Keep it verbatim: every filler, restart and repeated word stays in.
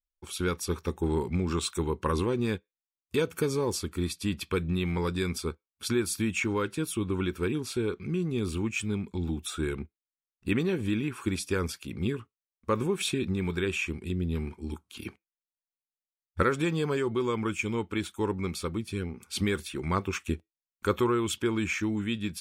в святцах такого мужеского прозвания и отказался крестить под ним младенца, вследствие чего отец удовлетворился менее звучным Луцием, и меня ввели в христианский мир под вовсе немудрящим именем Луки. Рождение мое было омрачено прискорбным событием, смертью матушки, которая успела еще увидеть